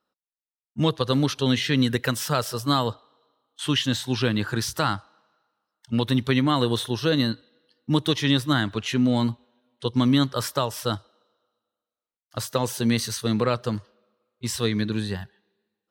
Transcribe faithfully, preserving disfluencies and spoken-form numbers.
Может, потому что он еще не до конца осознал сущность служения Христа. Может, и не понимал его служения. Мы точно не знаем, почему он в тот момент остался, остался вместе со своим братом и своими друзьями.